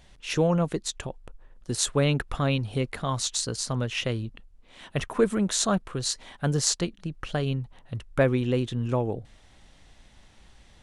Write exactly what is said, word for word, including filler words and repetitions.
Shorn of its top, the swaying pine here casts a summer shade, and quivering cypress and the stately plane and berry-laden laurel.